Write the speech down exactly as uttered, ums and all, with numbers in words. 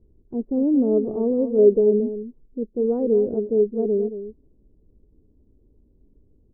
I fell in love all over again with the writer of those letters.